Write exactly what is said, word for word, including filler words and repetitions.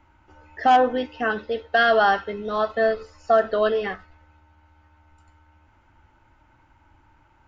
Conwy County Borough in northern Snowdonia.